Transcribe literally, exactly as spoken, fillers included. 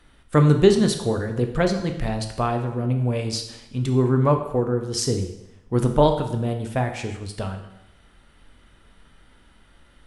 From the business quarter, they presently passed by the running ways into a remote quarter of the city, where the bulk of the manufactures was done.